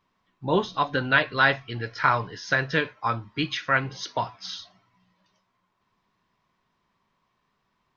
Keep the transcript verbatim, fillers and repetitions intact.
Most of the nightlife in the town is centered on beachfront spots.